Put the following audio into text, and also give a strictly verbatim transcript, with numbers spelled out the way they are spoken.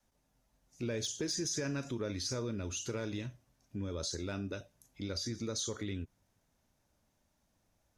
La especie se ha naturalizado en Australia, Nueva Zelanda y las Islas Sorling.